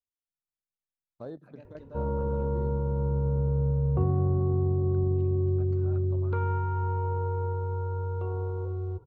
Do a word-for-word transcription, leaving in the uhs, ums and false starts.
طيب في حاجات كده الفاكهة بتحب ايه؟ الفاكهة طبعا.